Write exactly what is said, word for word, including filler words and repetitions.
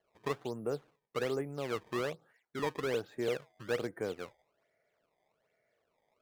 profundes per a la innovació i la creació de riquesa.